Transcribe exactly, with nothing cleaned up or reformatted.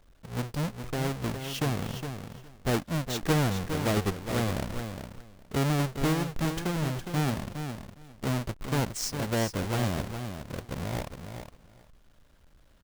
The deep fiber shown by each guide the lighted land, in a good determined hand, and the prince of all the land of the North.